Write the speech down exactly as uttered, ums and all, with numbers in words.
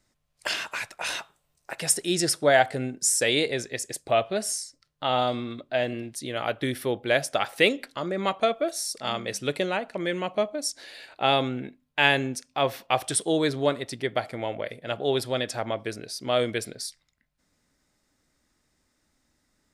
I, I guess the easiest way I can say it is, is, is purpose. Um, and, you know, I do feel blessed that I think I'm in my purpose. Um, it's looking like I'm in my purpose. Um, and I've, I've just always wanted to give back in one way. And I've always wanted to have my business, my own business.